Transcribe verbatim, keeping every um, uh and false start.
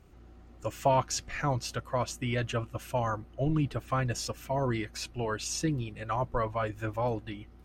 The fox pounced across the edge of the farm, only to find a safari explorer singing an opera by Vivaldi.